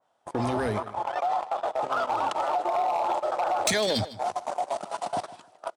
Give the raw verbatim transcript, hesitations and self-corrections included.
From the right. Kill him.